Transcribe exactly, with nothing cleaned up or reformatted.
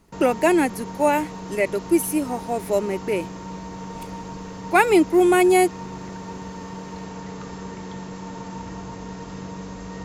Wokplɔ Ghana dukɔa le ɖokuisixɔxɔ vɔ megbe. Kwame Nkrumah nye